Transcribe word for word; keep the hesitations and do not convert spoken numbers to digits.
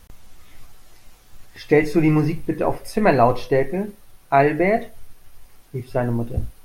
Stellst du die Musik bitte auf Zimmerlautstärke, Albert? Rief seine Mutter.